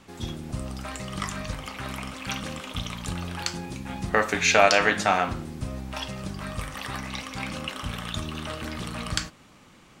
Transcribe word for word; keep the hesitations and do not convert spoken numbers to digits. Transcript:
Perfect shot every time.